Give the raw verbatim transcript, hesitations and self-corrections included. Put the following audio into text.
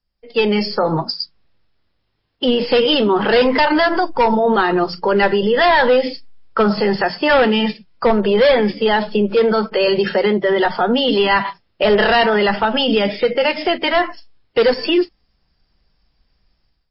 quiénes somos. Y seguimos reencarnando como humanos, con habilidades, con sensaciones, con vivencias, sintiéndote el diferente de la familia, el raro de la familia, etcétera, etcétera, pero sin